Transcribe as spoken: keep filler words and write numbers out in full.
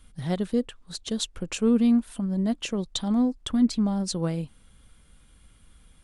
The head of it was just protruding from the natural tunnel twenty miles away.